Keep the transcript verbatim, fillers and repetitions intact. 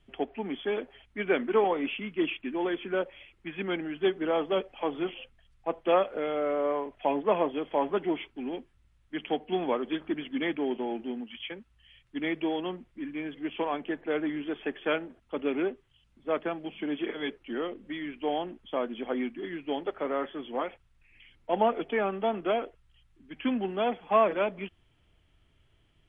Toplum ise birdenbire o eşiği geçti. Dolayısıyla bizim önümüzde biraz da hazır, hatta e, fazla hazır, fazla coşkulu bir toplum var. Özellikle biz Güneydoğu'da olduğumuz için. Güneydoğu'nun bildiğiniz gibi son anketlerde yüzde seksen kadarı zaten bu sürece evet diyor. Bir yüzde on sadece hayır diyor. yüzde on da kararsız var. Ama öte yandan da bütün bunlar hala bir